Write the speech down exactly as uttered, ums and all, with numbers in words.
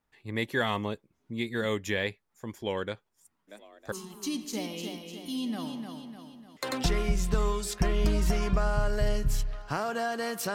You make your omelet. You get your O J from Florida. D J Eno. Chase those crazy bullets out of the time.